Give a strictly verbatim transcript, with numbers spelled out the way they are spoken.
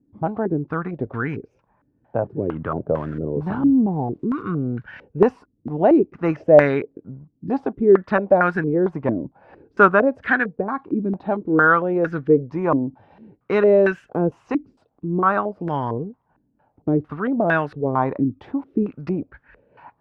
one hundred thirty degrees. That's why you don't go in the middle of summer. No, mm-mm. This lake, they say, disappeared ten thousand years ago. So that it's kind of back even temporarily is a big deal. It is uh, six miles long by three miles wide and two feet deep.